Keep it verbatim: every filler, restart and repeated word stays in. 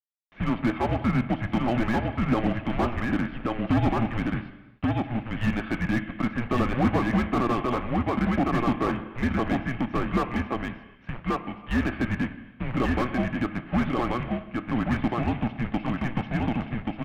Si los dejamos de depósitos a un mes, depósitos más meses, todo más meses, todo fluctúa. Y en ese directo presenta la nueva cuenta naranja, la nueva cuenta naranja, mesa mes, la mesa mes, sin platos. Y en ese directo, un gran banco que te fue el banco, que te ofrece con doscientos, doscientos, doscientos, doscientos,